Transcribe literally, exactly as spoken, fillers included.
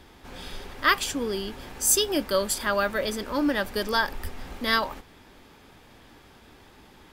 Actually, seeing a ghost, however, is an omen of good luck. Now,